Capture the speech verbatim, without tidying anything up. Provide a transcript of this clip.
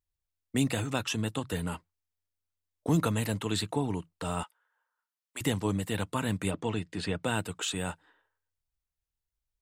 Minkä hyväksymme totena? Kuinka meidän tulisi kouluttaa? Miten voimme tehdä parempia poliittisia päätöksiä?